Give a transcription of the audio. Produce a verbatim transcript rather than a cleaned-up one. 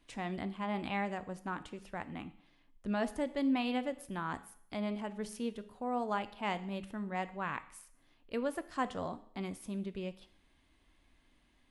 trimmed and had an air that was not too threatening. The most had been made of its knots, and it had received a coral-like head made from red wax. It was a cudgel, and it seemed to be a